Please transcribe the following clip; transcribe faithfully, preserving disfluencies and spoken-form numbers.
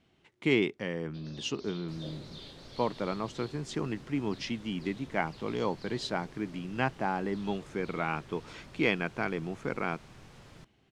che ehm, so, ehm, porta alla nostra attenzione il primo C D dedicato alle opere sacre di Natale Monferrato. Chi è Natale Monferrato?